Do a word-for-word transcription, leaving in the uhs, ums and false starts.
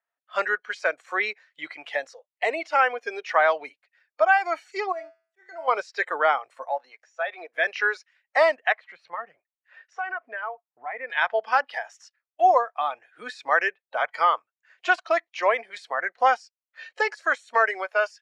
one hundred percent free, you can cancel anytime within the trial week. But I have a feeling you're going to want to stick around for all the exciting adventures and extra smarting. Sign up now right in Apple Podcasts or on who smarted dot com. Just click Join Who Smarted Plus. Thanks for smarting with us,